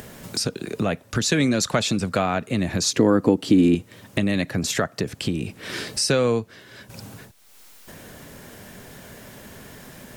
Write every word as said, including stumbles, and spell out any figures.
So, like pursuing those questions of God in a historical key and in a constructive key. So